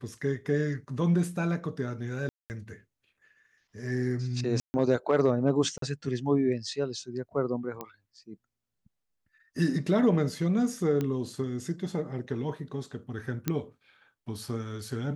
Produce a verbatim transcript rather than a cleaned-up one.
pues, ¿qué, qué, ¿dónde está la cotidianidad de la gente? Eh, sí, estamos de acuerdo. A mí me gusta ese turismo vivencial, estoy de acuerdo, hombre, Jorge. Sí. Y, y claro, mencionas eh, los eh, sitios arqueológicos que, por ejemplo, pues eh, Ciudad de